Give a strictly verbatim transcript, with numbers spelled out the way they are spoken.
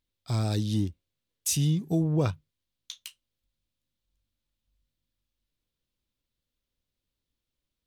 ààyè tí ó wà.